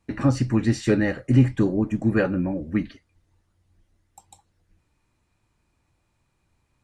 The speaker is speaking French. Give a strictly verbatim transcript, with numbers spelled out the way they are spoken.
les principaux gestionnaires électoraux du gouvernement Whig.